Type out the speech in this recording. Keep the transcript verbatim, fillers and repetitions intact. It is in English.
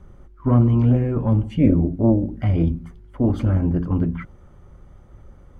Running low on fuel, all eight force landed on the ground.